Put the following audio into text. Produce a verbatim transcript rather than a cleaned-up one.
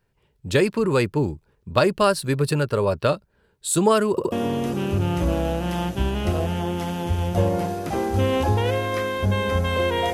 జైపూర్ వైపు బైపాస్ విభజన తర్వాత సుమారు